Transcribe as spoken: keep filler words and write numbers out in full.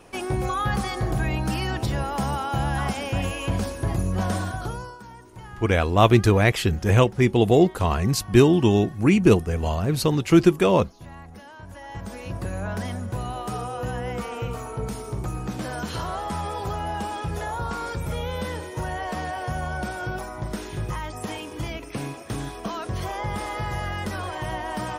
Put our love into action to help people of all kinds build or rebuild their lives on the truth of God.